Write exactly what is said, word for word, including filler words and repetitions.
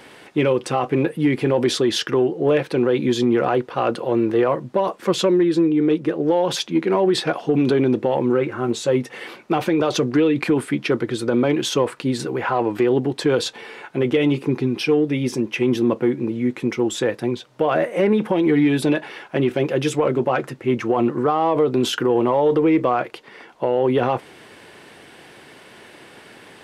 you know, tapping. You can obviously scroll left and right using your iPad on there, but for some reason you might get lost. You can always hit home down in the bottom right hand side, and I think that's a really cool feature because of the amount of soft keys that we have available to us. And again, you can control these and change them about in the U control settings, but at any point you're using it and you think, I just want to go back to page one, rather than scrolling all the way back, all you have